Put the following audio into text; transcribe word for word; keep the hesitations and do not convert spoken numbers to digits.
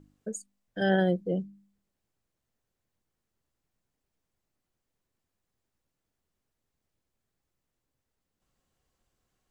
Pues, ah, ya.